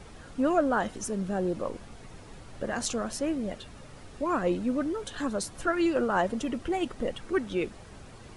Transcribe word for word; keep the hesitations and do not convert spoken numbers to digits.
Your life is invaluable. But as to our saving it, why, you would not have us throw you alive into the plague pit, would you?